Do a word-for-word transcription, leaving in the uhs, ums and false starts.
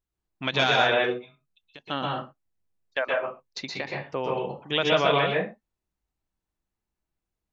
मजा आ रहा है। हाँ चलो ठीक है, तो अगला सवाल है